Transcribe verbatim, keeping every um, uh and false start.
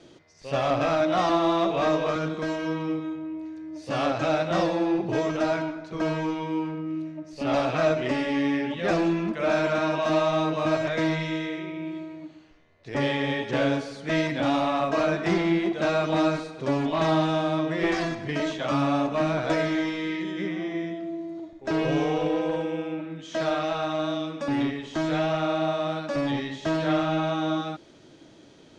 सहना भवतु सहनौ भुनक्तु सह वीर्यं करवावहै तेजस्विनावधीतमस्तु मा विद्विषावहै।